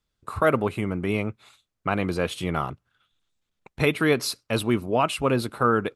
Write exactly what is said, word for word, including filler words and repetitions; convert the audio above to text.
incredible human being. My name is S G Anon. Patriots, as we've watched what has occurred